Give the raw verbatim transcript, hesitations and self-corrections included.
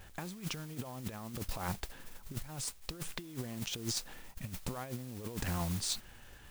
As we journeyed on down the Platte, we passed thrifty ranches and thriving little towns.